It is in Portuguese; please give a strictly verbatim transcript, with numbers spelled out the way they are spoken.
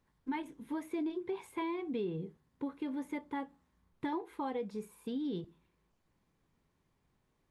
Mas você nem percebe, porque você tá tão fora de si